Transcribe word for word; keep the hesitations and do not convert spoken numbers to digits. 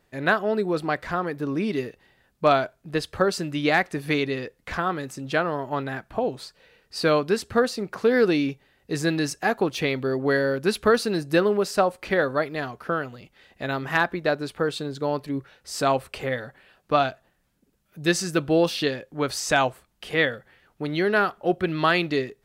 And not only was my comment deleted, but this person deactivated comments in general on that post. So this person clearly is in this echo chamber where this person is dealing with self-care right now, currently. And I'm happy that this person is going through self-care. But this is the bullshit with self-care. When you're not open-minded